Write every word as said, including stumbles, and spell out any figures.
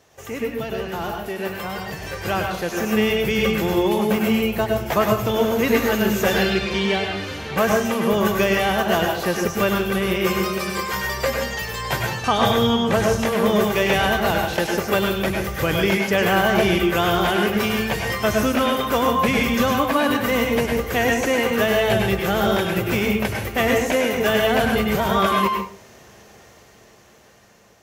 सिर पर हाथ रखा राक्षस ने भी मोहिनी का भक्तों फिर अनुसरण किया, भस्म हो गया राक्षस पल में। हाँ भस्म हो गया राक्षस पल में, बलि चढ़ाई प्राण की, असुरों को भी जो मर दे, ऐसे दया निधान की, ऐसे दया निधान की।